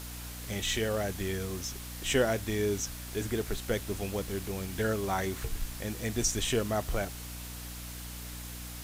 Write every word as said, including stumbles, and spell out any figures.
and share ideas, share ideas, just get a perspective on what they're doing, their life, and, and just to share my platform.